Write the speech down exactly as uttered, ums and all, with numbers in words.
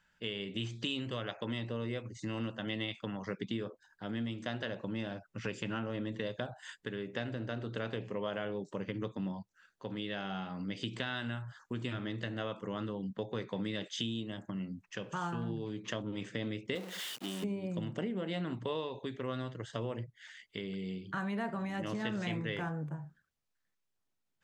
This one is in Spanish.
eh, distinto a las comidas de todos los días, porque si no uno también es como repetido. A mí me encanta la comida regional, obviamente de acá, pero de tanto en tanto trato de probar algo, por ejemplo, como comida mexicana. Últimamente andaba probando un poco de comida china con chop Ah, suey, chow mein fen, ¿viste? Y como sí. para ir variando un poco y probando otros sabores. Eh, A mí la comida no china sé, me siempre. encanta.